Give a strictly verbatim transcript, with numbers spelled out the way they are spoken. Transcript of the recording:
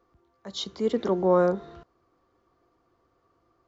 а четыре другое